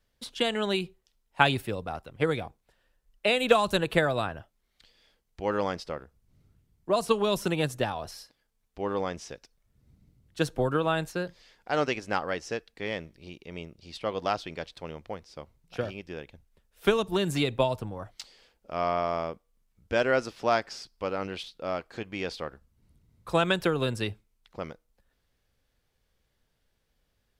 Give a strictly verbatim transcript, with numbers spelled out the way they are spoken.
Just generally how you feel about them. Here we go. Andy Dalton at Carolina. Borderline starter. Russell Wilson against Dallas. Borderline sit. Just borderline sit? I don't think it's not right sit. Again, he, I mean, he struggled last week and got you twenty-one points, so sure. I think he can do that again. Phillip Lindsay at Baltimore. Uh, better as a flex, but under uh, could be a starter. Clement or Lindsay? Clement.